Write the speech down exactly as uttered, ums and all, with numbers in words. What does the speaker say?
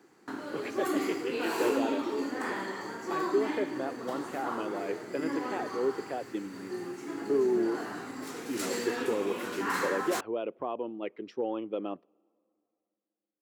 Okay. So got it. I feel like I've met one cat in my life, and it's a cat. There was a cat seemingly who, you know, this story will continue, but like, yeah, who had a problem like controlling the amount